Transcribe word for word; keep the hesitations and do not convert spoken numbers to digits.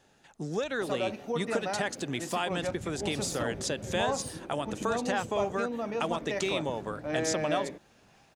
Literally, you could have texted me five minutes before this game started, said, Fez, I want the first half over, I want the game over, and someone else